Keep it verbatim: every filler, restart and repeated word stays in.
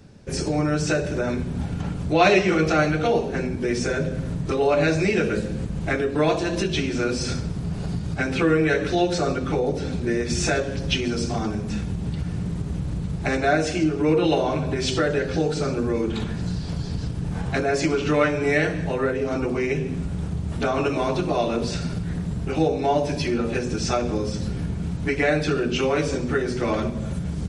Its owner said to them, "Why are you untying the colt?" And they said, "The Lord has need of it." And they brought it to Jesus, and throwing their cloaks on the colt, they set Jesus on it. And as he rode along, they spread their cloaks on the road. And as he was drawing near, already on the way down the Mount of Olives, the whole multitude of his disciples began to rejoice and praise God